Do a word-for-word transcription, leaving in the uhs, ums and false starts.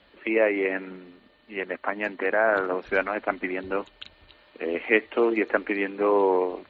Sí, y en, y en España entera los ciudadanos están pidiendo eh, gestos y están pidiendo